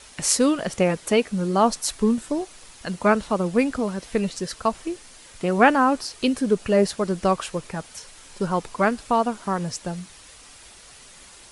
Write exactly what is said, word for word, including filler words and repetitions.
As soon as they had taken the last spoonful, and Grandfather Winkle had finished his coffee, they ran out into the place where the dogs were kept, to help Grandfather harness them.